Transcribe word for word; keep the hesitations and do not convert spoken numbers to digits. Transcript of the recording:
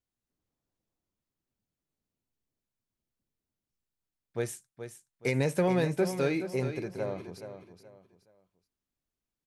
Pues en este momento estoy entre trabajos.